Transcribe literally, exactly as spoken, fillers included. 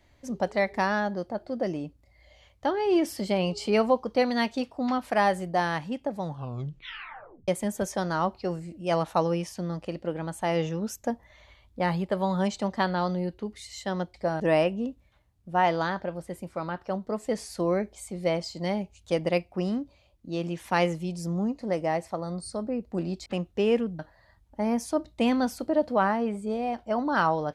o patriarcado, tá tudo ali. Então é isso, gente. Eu vou terminar aqui com uma frase da Rita Von Hunt, que é sensacional, que eu vi, e ela falou isso naquele programa Saia Justa. E a Rita Von Hunt tem um canal no YouTube que se chama Drag. Vai lá para você se informar, porque é um professor que se veste, né, que é drag queen, e ele faz vídeos muito legais falando sobre política, tempero, é, sobre temas super atuais, e é, é uma aula.